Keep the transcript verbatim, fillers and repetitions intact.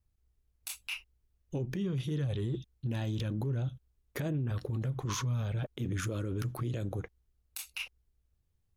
Opiyo Hillary nayiragura kandi nakunda kujwara ebijwaro birukwiragura.